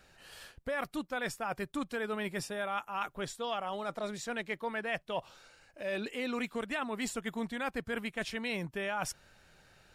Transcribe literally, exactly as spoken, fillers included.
Per tutta l'estate, tutte le domeniche sera a quest'ora, una trasmissione che, come detto, eh, e lo ricordiamo visto che continuate pervicacemente a